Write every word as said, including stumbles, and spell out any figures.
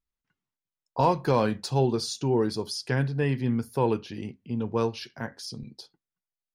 Our guide told us stories of Scandinavian mythology in a Welsh accent.